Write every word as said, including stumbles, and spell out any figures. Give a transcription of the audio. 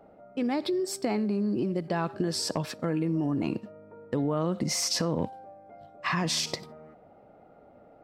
Imagine standing in the darkness of early morning. The world is still, hushed.